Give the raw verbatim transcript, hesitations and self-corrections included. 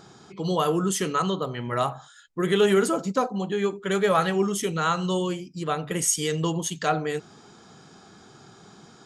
cómo va evolucionando también, ¿verdad? Porque los diversos artistas, como yo, yo creo que van evolucionando y, y van creciendo musicalmente.